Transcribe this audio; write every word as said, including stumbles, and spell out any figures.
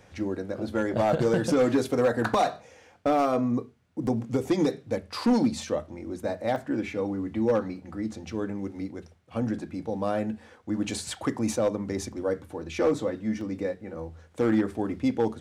Jordan. That was very popular. So just for the record, but um, the the thing that, that truly struck me was that after the show, we would do our meet and greets, and Jordan would meet with hundreds of people. Mine, we would just quickly sell them basically right before the show. So I'd usually get, you know, thirty or forty people because